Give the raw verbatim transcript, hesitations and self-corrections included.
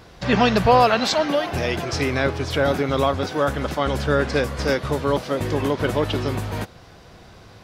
behind the ball, and it's unlikely. Yeah, you can see now Fitzgerald doing a lot of his work in the final third to, to cover up for double up at Hutchinson.